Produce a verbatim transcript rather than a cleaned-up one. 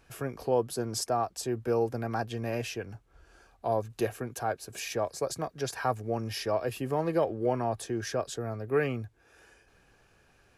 different clubs and start to build an imagination of different types of shots. Let's not just have one shot. If you've only got one or two shots around the green,